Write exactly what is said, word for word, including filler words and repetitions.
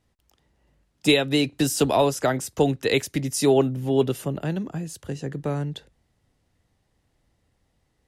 Der Weg bis zum Ausgangspunkt der Expedition wurde von einem Eisbrecher gebahnt.